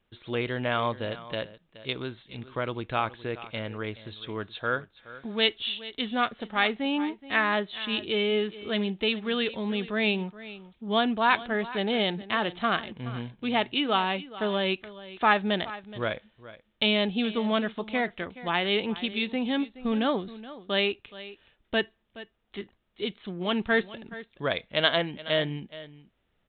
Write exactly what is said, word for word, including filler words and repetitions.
later now that, that it was incredibly toxic and racist towards her. Which is not surprising, as she is, I mean, they really only bring one black person in at a time. Mm-hmm. We had Eli for like five minutes. Right, right. And he was a wonderful character. Why they didn't keep using him, who knows? Like, but it's one person. Right. And, and, and, and